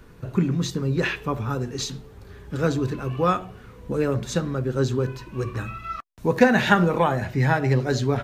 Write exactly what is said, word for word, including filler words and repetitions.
كل مسلم يحفظ هذا الاسم، غزوة الأبواء، وأيضا تسمى بغزوة ودان. وكان حامل الراية في هذه الغزوة